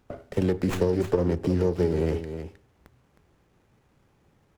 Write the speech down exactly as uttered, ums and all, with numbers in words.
el episodio prometido de